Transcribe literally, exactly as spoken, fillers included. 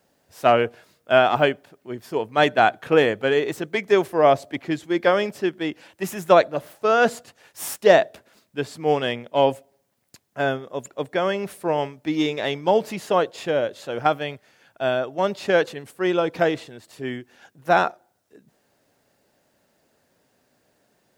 So uh, I hope we've sort of made that clear. But it's a big deal for us because we're going to be, this is like the first step this morning of um, of, of going from being a multi-site church, so having uh, one church in three locations, to that